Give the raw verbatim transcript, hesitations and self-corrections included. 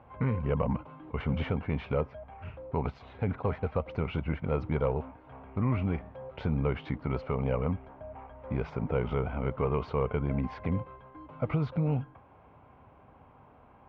Ja mam osiemdziesiąt pięć lat. Wobec tego ja w tym życiu się nazbierało różnych czynności, które spełniałem. Jestem także wykładowcą akademickim, a przede wszystkim